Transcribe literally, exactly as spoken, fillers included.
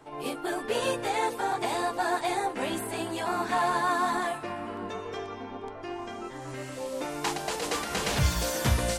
It will be there forever, embracing your heart.